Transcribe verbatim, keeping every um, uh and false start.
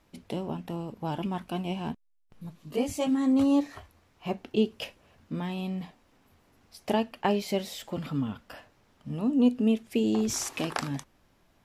Ito wanto warmarkan ya. Deze manier heb ik mijn strijkijzers schoongemaakt. Nu niet meer vies, kijk maar.